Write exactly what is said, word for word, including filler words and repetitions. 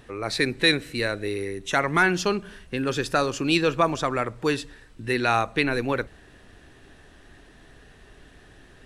La sentencia de Charles Manson en los Estados Unidos. Vamos a hablar pues de la pena de muerte.